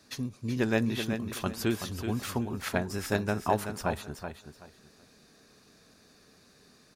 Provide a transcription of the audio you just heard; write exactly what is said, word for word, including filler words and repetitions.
niederländischen und französischen Rundfunk- und Fernsehsendern aufgezeichnet.